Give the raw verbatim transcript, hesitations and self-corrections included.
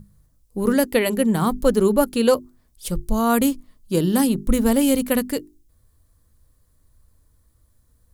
உருளைக்கிழங்கு நாற்பது ரூபா கிலோ. எப்பாடி, எல்லாம் இப்படி விலை ஏறி கிடக்கு.